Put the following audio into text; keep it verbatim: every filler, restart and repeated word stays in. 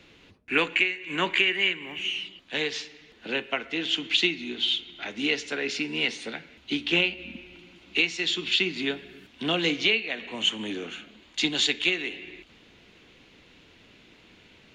Lo que no queremos es repartir subsidios a diestra y siniestra y que ese subsidio no le llegue al consumidor, sino se quede